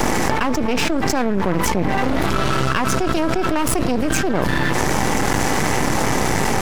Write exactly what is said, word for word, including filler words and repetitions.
আজ বেশি উচ্চারণ করেছে। আজকে কেউ কি ক্লাসে কেঁদেছিল?